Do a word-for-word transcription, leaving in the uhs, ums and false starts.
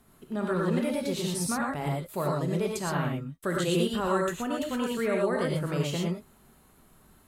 Number limited edition smart bed for a limited time. For J D Power twenty twenty-three award information,